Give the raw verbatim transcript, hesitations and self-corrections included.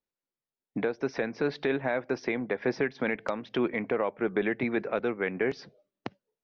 Does the sensor still have the same deficits when it comes to interoperability with other vendors?